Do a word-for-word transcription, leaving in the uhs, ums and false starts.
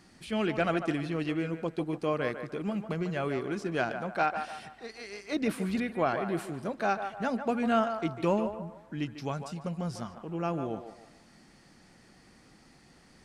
fion les gars avec télévision j'ai nous porte côté écoute moi pas bien oui on sait bien donc et des fous virer quoi et des fous donc il y a un pas bien et dans les joints qui pensent on là où